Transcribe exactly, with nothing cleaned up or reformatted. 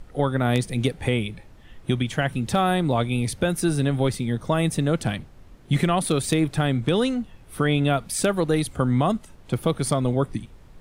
organized, and get paid. You'll be tracking time, logging expenses, and invoicing your clients in no time. You can also save time billing, freeing up several days per month to focus on the work that